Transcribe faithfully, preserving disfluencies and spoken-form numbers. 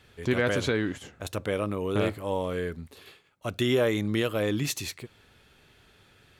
Det er værd til seriøst. Altså, der batter noget, ja. ikke? Og, øh, og det er en mere realistisk